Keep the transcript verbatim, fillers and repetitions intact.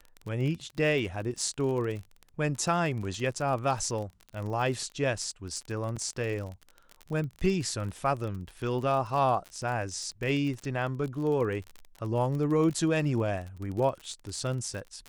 when each day had its story, when time was yet our vassal, and life's jest was still unstale, when peace unfathomed filled our hearts as, bathed in amber glory, along the road to anywhere we watched the sunsets